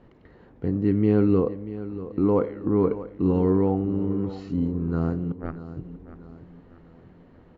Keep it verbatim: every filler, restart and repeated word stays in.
Bendemeer Lloyd Road Lorong Sarina